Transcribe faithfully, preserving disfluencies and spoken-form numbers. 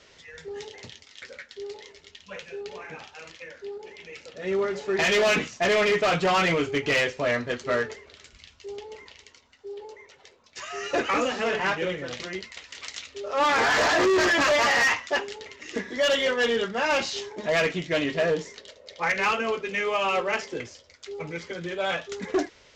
Any words for you? Anyone, anyone who thought Johnny was the gayest player in Pittsburgh? How the hell did it happen for three? You gotta get ready to mash. I gotta keep you on your toes. I now know what the new uh, rest is. I'm just gonna do that.